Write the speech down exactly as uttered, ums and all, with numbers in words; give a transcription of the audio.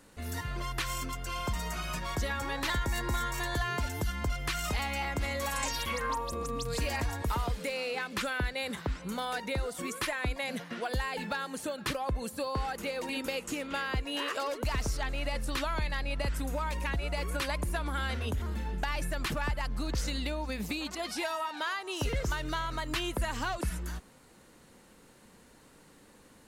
Jamming, I'm in mama life. A M like you. Yeah, all day I'm grinding. More deals we signing. Wallahi, bamu's on trouble. So all day we making money. Oh gosh, I needed to learn. I needed to work. I needed to lick some honey. Buy some Prada, Gucci, Louis V, Giorgio Armani. My mama needs a house.